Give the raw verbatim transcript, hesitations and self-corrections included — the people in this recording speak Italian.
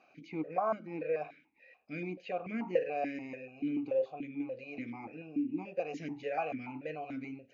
Meteor Mother, Meteor Mother eh, non te lo so nemmeno dire, ma mm, non per esagerare, ma almeno una ventina